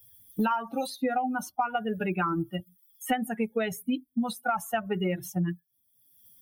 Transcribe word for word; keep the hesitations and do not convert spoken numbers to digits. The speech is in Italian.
L'altro sfiorò una spalla del brigante, senza che questi mostrasse a vedersene.